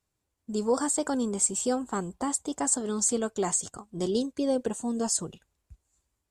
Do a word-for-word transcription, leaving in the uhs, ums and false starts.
Dibújase con indecisión fantástica sobre un cielo clásico, de límpido y profundo azul.